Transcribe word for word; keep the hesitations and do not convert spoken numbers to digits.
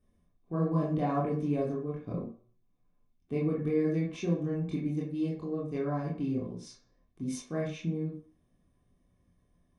Where one doubted, the other would hope. They would bear their children to be the vehicle of their ideals, these fresh new